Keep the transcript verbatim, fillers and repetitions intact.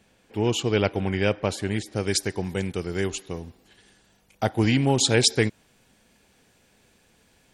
Virtuoso de la comunidad pasionista de este convento de Deusto, acudimos a este